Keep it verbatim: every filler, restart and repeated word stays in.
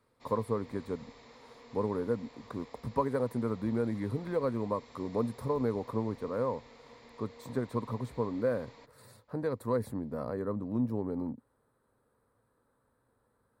걸어서 이렇게 저 뭐라고 그래야 돼? 그 붙박이장 같은 데다 넣으면 이게 흔들려가지고 막 그 먼지 털어내고 그런 거 있잖아요. 그거 진짜 저도 갖고 싶었는데 한 대가 들어와 있습니다. 여러분들 운 좋으면은